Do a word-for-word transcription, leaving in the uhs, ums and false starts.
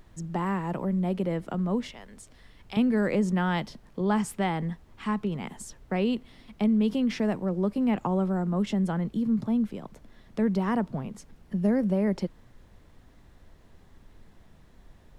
bad or negative emotions. Anger is not less than happiness, right? And making sure that we're looking at all of our emotions on an even playing field. They're data points. They're there to